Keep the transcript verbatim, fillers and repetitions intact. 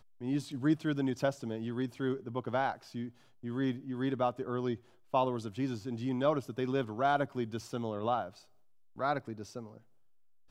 I mean, you just read through the New Testament, you read through the book of Acts, you, you, read, you read about the early followers of Jesus, and do you notice that they lived radically dissimilar lives? Radically dissimilar.